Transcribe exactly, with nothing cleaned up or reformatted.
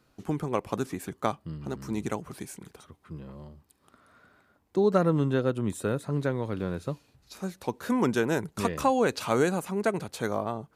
높은 평가를 받을 수 있을까 하는 음. 분위기라고 볼 수 있습니다. 그렇군요. 또 다른 문제가 좀 있어요? 상장과 관련해서? 사실 더 큰 문제는 카카오의 네. 자회사 상장 자체가